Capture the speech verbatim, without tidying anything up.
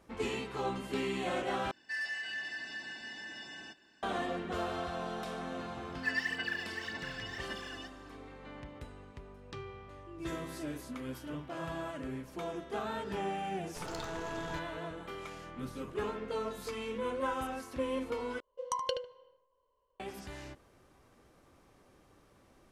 ti confiará alma. Dios es nuestro amparo y fortaleza, nuestro pronto auxilio en las tribulaciones.